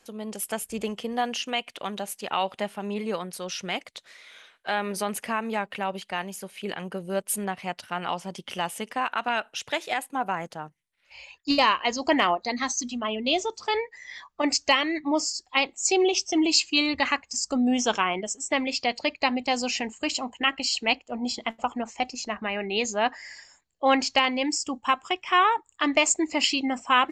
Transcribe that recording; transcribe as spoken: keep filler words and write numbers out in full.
Zumindest, dass die den Kindern schmeckt und dass die auch der Familie und so schmeckt. Ähm, sonst kam ja, glaube ich, gar nicht so viel an Gewürzen nachher dran, außer die Klassiker. Aber sprech erst mal weiter. Ja, also genau. Dann hast du die Mayonnaise drin und dann muss ein ziemlich, ziemlich viel gehacktes Gemüse rein. Das ist nämlich der Trick, damit er so schön frisch und knackig schmeckt und nicht einfach nur fettig nach Mayonnaise. Und dann nimmst du Paprika, am besten verschiedene Farben